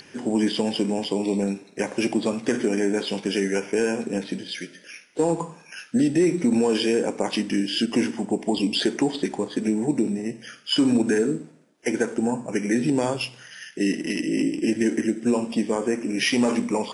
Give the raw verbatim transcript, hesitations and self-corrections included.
propositions selon son domaine. Et après, je présente quelques réalisations que j'ai eu à faire, et ainsi de suite. Donc, l'idée que moi j'ai à partir de ce que je vous propose de cette offre, c'est quoi? C'est de vous donner ce modèle exactement avec les images et, et, et, le, et le plan qui va avec, le schéma du plan